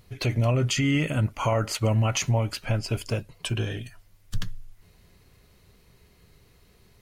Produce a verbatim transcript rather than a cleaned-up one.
Technology and parts were much more expensive than today.